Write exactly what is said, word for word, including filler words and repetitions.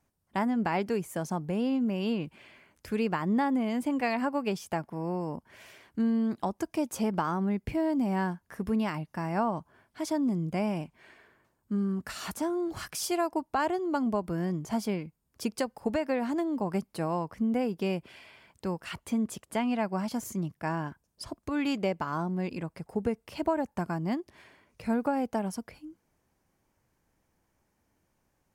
라는 말도 있어서 매일매일 둘이 만나는 생각을 하고 계시다고. 음, 어떻게 제 마음을 표현해야 그분이 알까요? 하셨는데, 음, 가장 확실하고 빠른 방법은 사실 직접 고백을 하는 거겠죠. 근데 이게 또 같은 직장이라고 하셨으니까 섣불리 내 마음을 이렇게 고백해버렸다가는 결과에 따라서 굉장히